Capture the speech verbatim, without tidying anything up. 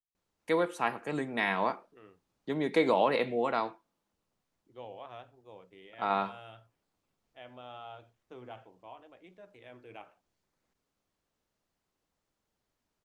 cái website hoặc cái link nào á. Ừ. Giống như cái gỗ thì em mua ở đâu? Gỗ hả? Gỗ thì em à. uh, em uh, tự đặt cũng có, nếu mà ít đó thì em tự đặt.